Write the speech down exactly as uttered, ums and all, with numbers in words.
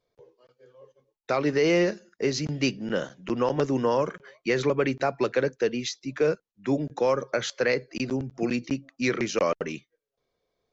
Tal idea és indigna d'un home d'honor i és la veritable característica d'un cor estret i d'un polític irrisori.